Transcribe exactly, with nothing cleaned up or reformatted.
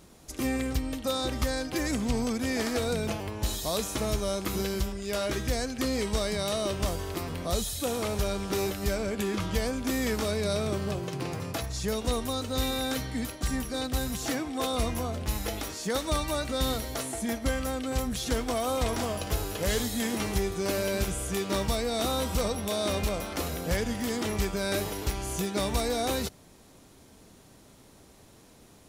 Dar geldi Huriye, hastalandım yar geldi vay aman. Hastalandım yarim geldi vay aman. Şamamada küçük hanım şemama, Şamamada Sibel hanım şemama. Her gün gider sinemaya zamama, her gün gider sinemaya.